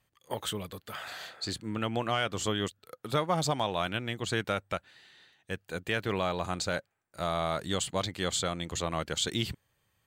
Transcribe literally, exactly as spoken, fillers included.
onko sulla tota? Siis no mun ajatus on just, se on vähän samanlainen niin kuin siitä, että, että tietyllä laillahan se, ää, jos, varsinkin jos se on niin kuin sanoit, jos se